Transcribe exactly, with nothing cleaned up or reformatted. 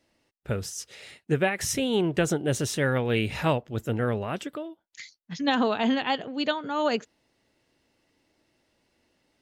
posts. The vaccine doesn't necessarily help with the neurological? No, and I, we don't know exactly